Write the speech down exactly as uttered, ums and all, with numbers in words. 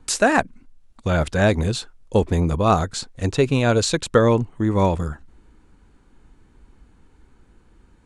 "What's that?" laughed Agnes, opening the box, and taking out a six barrelled revolver.